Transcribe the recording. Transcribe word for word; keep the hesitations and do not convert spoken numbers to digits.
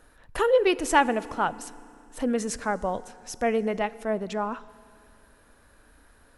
Come and beat the seven of clubs, said Missus Carr-Boldt, spreading the deck for the draw.